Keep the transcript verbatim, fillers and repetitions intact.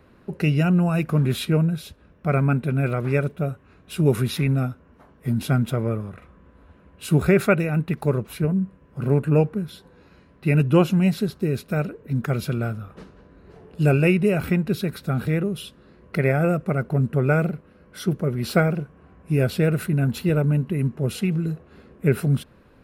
que ya no hay condiciones para mantener abierta su oficina en San Salvador. Su jefa de anticorrupción, Ruth López, tiene dos meses de estar encarcelada. La ley de agentes extranjeros, creada para controlar, supervisar y hacer financieramente imposible el funcionamiento